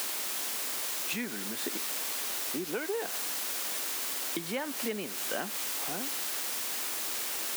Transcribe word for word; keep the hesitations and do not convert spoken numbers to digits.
Julmusik. Gillar du det? Egentligen inte. Nej.